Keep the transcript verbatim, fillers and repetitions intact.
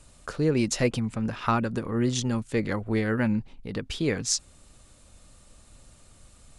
clearly taken from the heart of the original figure wherein it appears.